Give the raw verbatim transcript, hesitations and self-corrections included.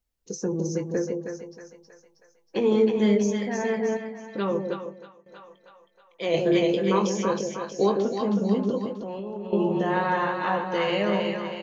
sessenta e sette. And this pronto. É, é, nossa, outro que é muito bom da Adele